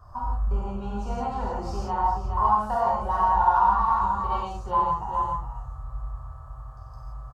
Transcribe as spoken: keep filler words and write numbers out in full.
de dimensiones reducidas, consta de planta baja y tres plantas.